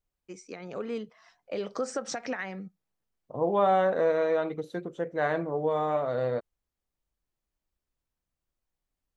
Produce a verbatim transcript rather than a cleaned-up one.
يعني قولي ال- القصة بشكل عام. هو آه، يعني قصته بشكل عام، هو